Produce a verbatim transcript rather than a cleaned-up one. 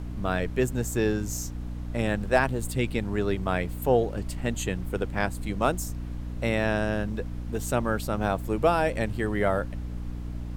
my businesses, and that has taken really my full attention for the past few months. And the summer somehow flew by, and here we are